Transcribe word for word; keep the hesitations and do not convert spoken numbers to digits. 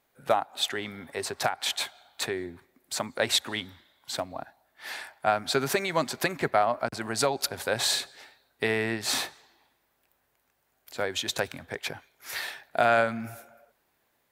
that stream is attached to some, a screen somewhere. Um, so the thing you want to think about as a result of this is, so I was just taking a picture. Um,